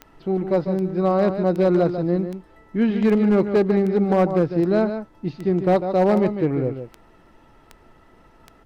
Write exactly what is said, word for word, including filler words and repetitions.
Respublikasının Cinayet Mecellesi'nin yüz yirmi nokta birinci maddesiyle istintak devam ettirilir.